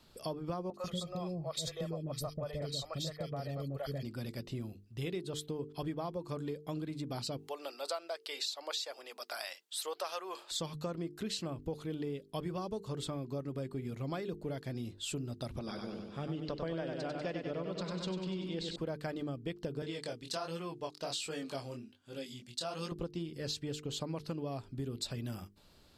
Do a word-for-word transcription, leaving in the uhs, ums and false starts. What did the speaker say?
अभिभावकहरूसँग अस्ट्रेलियामा बस्दा परेका समस्याका बारेमा कुराकानी गरेका थियौं। धेरै जस्तो अभिभावकहरूले अंग्रेजी भाषा बोल्न नजान्दा केही समस्या हुने बताए। श्रोताहरू, सहकर्मी कृष्ण पोखरेलले अभिभावकहरूसँग गर्नुभएको यो रमाइलो कुराकानी सुन्नतर्फ लागौं। हामी तपाईलाई जानकारी गराउन चाहन्छौं कि यस कुराकानीमा व्यक्त गरिएका विचारहरू वक्ता स्वयंका हुन् र यी विचारहरूप्रति एसबीएसको समर्थन वा विरोध छैन।